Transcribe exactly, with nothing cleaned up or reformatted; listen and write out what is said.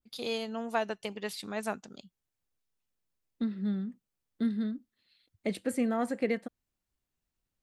porque não vai dar tempo de assistir mais nada também. Uhum, uhum. É tipo assim, nossa, eu queria tanto